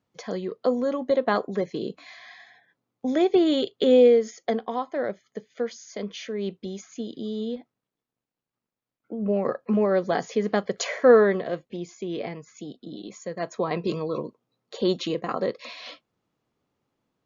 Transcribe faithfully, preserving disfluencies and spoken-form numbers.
tell you a little bit about Livy. Livy is an author of the first century B C E, more, more or less. He's about the turn of B C and C E, so that's why I'm being a little cagey about it.